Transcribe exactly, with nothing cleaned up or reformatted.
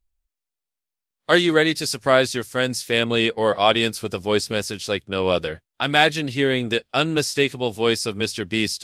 Are you ready to surprise your friends, family, or audience with a voice message like no other? Imagine hearing the unmistakable voice of Mister Beast